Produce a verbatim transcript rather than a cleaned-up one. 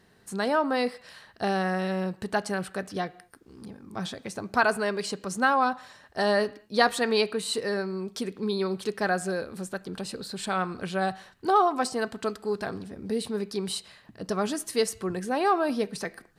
znajomych, e, pytacie na przykład jak, nie wiem, wasza jakaś tam para znajomych się poznała. E, ja przynajmniej jakoś e, kil, minimum kilka razy w ostatnim czasie usłyszałam, że no właśnie na początku tam, nie wiem, byliśmy w jakimś towarzystwie wspólnych znajomych i jakoś tak